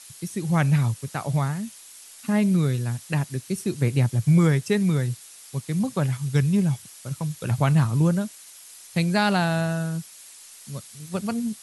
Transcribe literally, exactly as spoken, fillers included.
cái sự hoàn hảo của tạo hóa. Hai người là đạt được cái sự vẻ đẹp là mười trên mười, một cái mức gọi là gần như là không gọi là hoàn hảo luôn á. Thành ra là vẫn vẫn